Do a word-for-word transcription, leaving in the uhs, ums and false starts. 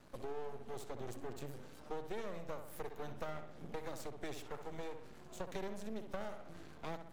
do pescador esportivo poder ainda frequentar, pegar seu peixe para comer. Só queremos limitar a